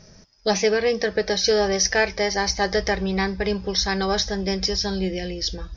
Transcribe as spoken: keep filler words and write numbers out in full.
La seva reinterpretació de Descartes ha estat determinant per impulsar noves tendències en l'idealisme.